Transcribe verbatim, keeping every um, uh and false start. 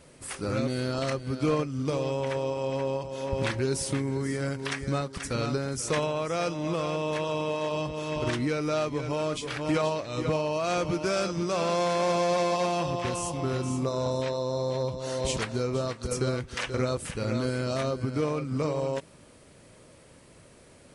زن عبدالله میره سوی مقتل سار الله، روی لبهاش یا ابا عبدالله بسم الله، شده وقت رفتن عبدالله.